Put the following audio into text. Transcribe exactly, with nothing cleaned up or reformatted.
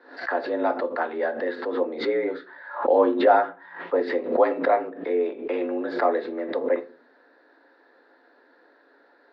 casi en la totalidad de estos homicidios, hoy ya pues se encuentran eh, en un establecimiento penitenciario.